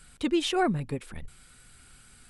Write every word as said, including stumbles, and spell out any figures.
To be sure, my good friend.